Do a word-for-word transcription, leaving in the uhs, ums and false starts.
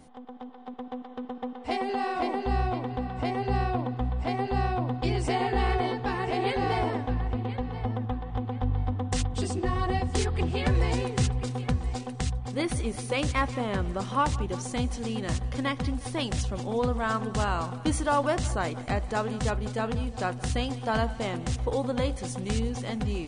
This is Saint F M, the heartbeat of Saint Helena, connecting saints from all around the world. Visit our website at w w w dot saint dot f m for all the latest news and views.